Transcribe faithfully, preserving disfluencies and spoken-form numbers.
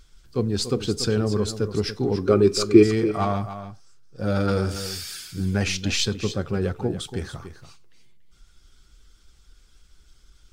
To město přece jenom roste trošku organicky a než když se to takhle jako uspěchá.